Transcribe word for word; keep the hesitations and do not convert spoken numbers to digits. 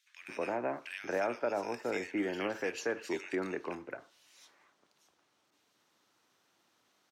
Temporada, Real Zaragoza decide no ejercer su opción de compra.